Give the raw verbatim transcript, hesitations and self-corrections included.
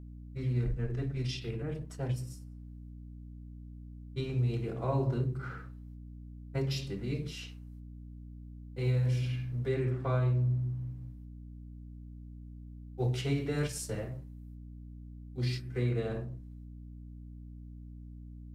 Bir yerlerde bir şeyler ters. E-maili aldık. Patch dedik. Eğer verify OK derse bu şifreyle